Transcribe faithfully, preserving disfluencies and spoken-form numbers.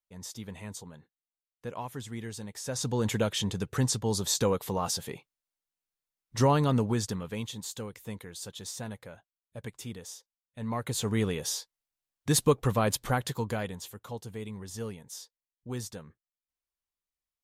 and Stephen Hanselman that offers readers an accessible introduction to the principles of Stoic philosophy. Drawing on the wisdom of ancient Stoic thinkers such as Seneca, Epictetus, and Marcus Aurelius, this book provides practical guidance for cultivating resilience, wisdom,